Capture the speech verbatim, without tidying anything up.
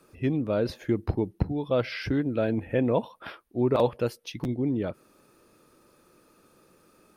Hinweis für Purpura Schönlein Henoch oder auch das Chikungunya.